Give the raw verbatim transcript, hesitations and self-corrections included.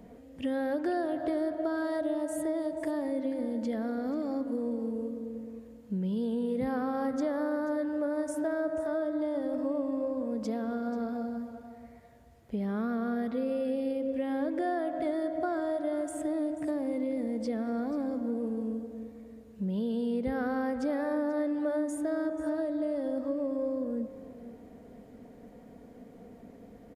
प्रगट परस कर जाओ, मेरा जन्म सफल हो जाए। प्यारे प्रगट परस कर जाओ, मेरा जन्म सफल हो।